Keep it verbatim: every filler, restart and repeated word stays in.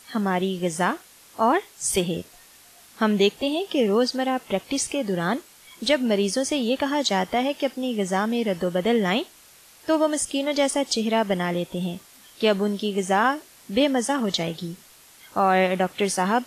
ہماری غذا اور صحت۔ ہم دیکھتے ہیں کہ روزمرہ پریکٹس کے دوران جب مریضوں سے یہ کہا جاتا ہے کہ اپنی غذا میں رد و بدل لائیں تو وہ مسکینوں جیسا چہرہ بنا لیتے ہیں کہ اب ان کی غذا بے مزہ ہو جائے گی، اور ڈاکٹر صاحب